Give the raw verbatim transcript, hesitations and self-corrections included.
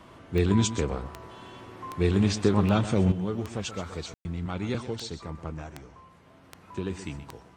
Belén Esteban. Belén Esteban lanza un nuevo festejo y María José Campanario. Telecinco.